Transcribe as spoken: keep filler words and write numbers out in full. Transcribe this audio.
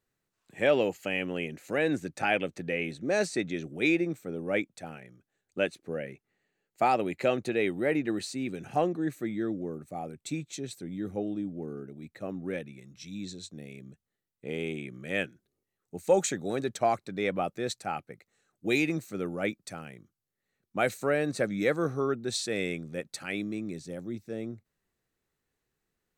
Hello, family and friends. The title of today's message is Waiting for the Right Time. Let's pray. Father, we come today ready to receive and hungry for your word. Father, teach us through your holy word, and we come ready in Jesus' name. Amen. Well, folks, are going to talk today about this topic, waiting for the right time. My friends, have you ever heard the saying that timing is everything?